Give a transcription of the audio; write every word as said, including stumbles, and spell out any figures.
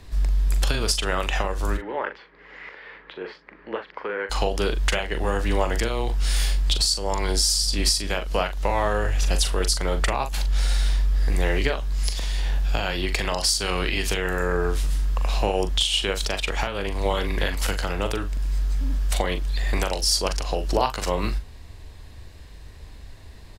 playlist around however you want. Just left click, hold it, drag it wherever you want to go, just so long as you see that black bar, that's where it's going to drop, and there you go. Uh, you can also either hold shift after highlighting one and click on another point, and that'll select a whole block of them.